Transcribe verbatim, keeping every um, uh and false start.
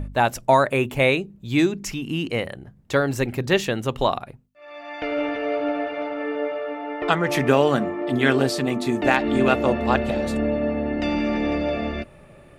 That's R A K U T E N. Terms and conditions apply. I'm Richard Dolan, and you're listening to That U F O Podcast.